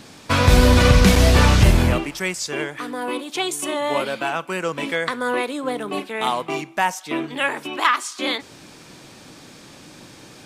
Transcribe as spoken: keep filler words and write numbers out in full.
Tracer. I'm already Tracer. What about Widowmaker? I'm already Widowmaker. I'll be Bastion. Nerf Bastion.